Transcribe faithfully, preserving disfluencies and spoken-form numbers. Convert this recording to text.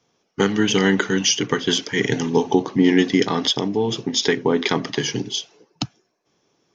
Members are encouraged to participate in local community ensembles and statewide competitions.